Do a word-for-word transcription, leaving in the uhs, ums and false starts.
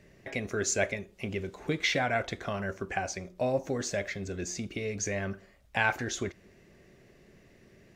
Back in for a second and give a quick shout out to Connor for passing all four sections of his C P A exam after switching